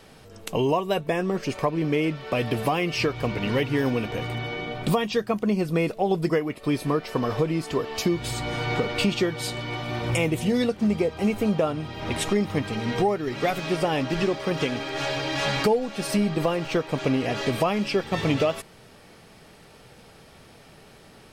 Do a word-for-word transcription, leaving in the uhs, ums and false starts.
A lot of that band merch was probably made by Divine Shirt Company right here in Winnipeg. Divine Shirt Company has made all of the Great Witch Police merch, from our hoodies to our toques to our t-shirts. And if you're looking to get anything done, like screen printing, embroidery, graphic design, digital printing, go to see Divine Shirt Company at divine shirt company dot com.